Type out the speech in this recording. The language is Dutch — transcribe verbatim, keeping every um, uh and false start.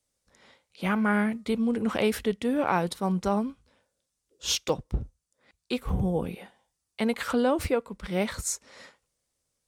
Ja, maar dit moet ik nog even de deur uit, want dan... Stop. Ik hoor je. En ik geloof je ook oprecht